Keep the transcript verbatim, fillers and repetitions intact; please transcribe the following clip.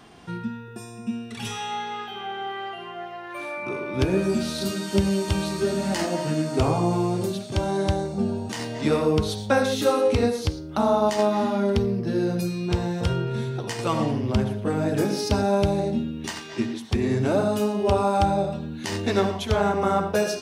There's some things that haven't gone as planned. Your special gifts are in demand. Look on life's brighter side. It's been a while, and I'll try my best